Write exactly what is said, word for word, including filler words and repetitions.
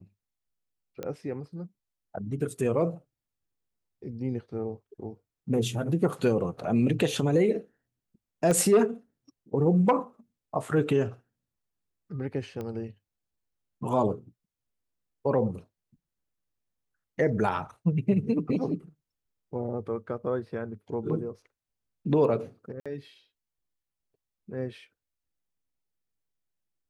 في آسيا مثلا. اديك اختيارات. اديني اختيارات. أوه. ماشي، هديك اختيارات: امريكا الشماليه، اسيا، اوروبا، افريقيا. أمريكا الشمالية. غلط. اوروبا. ابلع. ما توقعتهاش يعني في أوروبا دي أصلا. دورك. ماشي ماشي.